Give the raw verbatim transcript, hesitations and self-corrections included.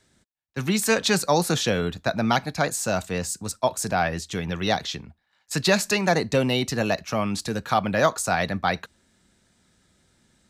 The researchers also showed that the magnetite's surface was oxidized during the reaction, suggesting that it donated electrons to the carbon dioxide and by